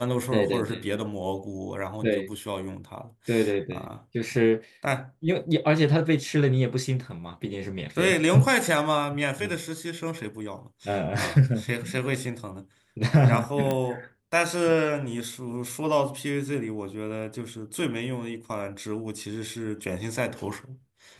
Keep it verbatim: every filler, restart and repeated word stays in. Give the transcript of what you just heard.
豌豆穗儿或者是对对对别的蘑菇，然后你就不对需要用它了对对对，啊。就是但因为你，而且它被吃了，你也不心疼嘛，毕竟是免费的。对，零块钱嘛，免费的实习生谁不要呢？嗯，啊，谁谁会心疼呢？然后，但是你说说到 P V C 里，我觉得就是最没用的一款植物其实是卷心菜投手。